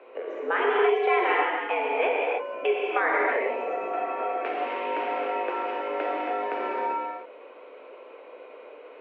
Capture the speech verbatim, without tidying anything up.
My name is Jenna, and this is Smarter News.